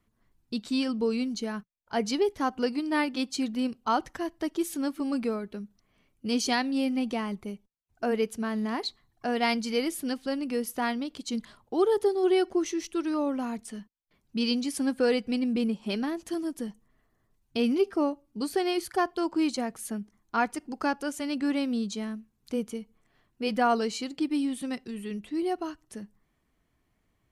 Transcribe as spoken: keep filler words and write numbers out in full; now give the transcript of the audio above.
İki yıl boyunca acı ve tatlı günler geçirdiğim alt kattaki sınıfımı gördüm. Neşem yerine geldi. Öğretmenler öğrencilere sınıflarını göstermek için oradan oraya koşuşturuyorlardı. Birinci sınıf öğretmenim beni hemen tanıdı. "Enrico, bu sene üst katta okuyacaksın. Artık bu katta seni göremeyeceğim," dedi. Vedalaşır gibi yüzüme üzüntüyle baktı.